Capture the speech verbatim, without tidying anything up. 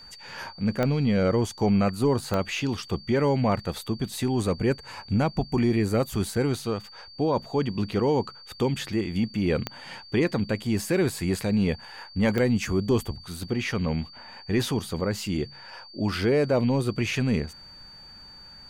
Накануне Роскомнадзор сообщил, что первого марта вступит в силу запрет на популяризацию сервисов по обходе блокировок, в том числе ви пи эн. При этом такие сервисы, если они не ограничивают доступ к запрещенным ресурсам в России, уже давно запрещены.